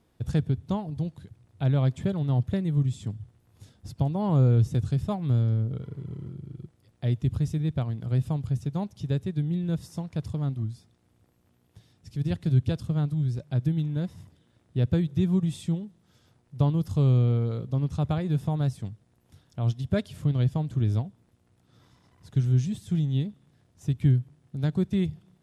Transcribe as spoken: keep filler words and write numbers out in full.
il y a très peu de temps, donc à l'heure actuelle, on est en pleine évolution. Cependant, euh, cette réforme euh, a été précédée par une réforme précédente qui datait de mille neuf cent quatre-vingt-douze. Ce qui veut dire que de quatre-vingt-douze à deux mille neuf, il n'y a pas eu d'évolution dans notre, euh, dans notre appareil de formation. Alors je ne dis pas qu'il faut une réforme tous les ans. Ce que je veux juste souligner, c'est que d'un côté,